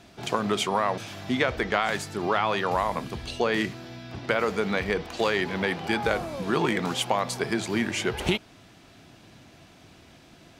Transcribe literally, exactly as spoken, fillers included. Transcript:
turned us around. He got the guys to rally around him, to play better than they had played, and they did that really in response to his leadership. He